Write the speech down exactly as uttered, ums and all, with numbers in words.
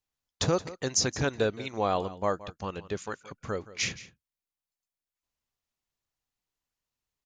Took and Secunda meanwhile embarked upon a different approach.